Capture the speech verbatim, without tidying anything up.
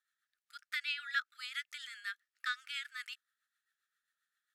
കുത്തനെയുള്ള ഉയരത്തിൽ നിന്ന് കങ്കേർ നദി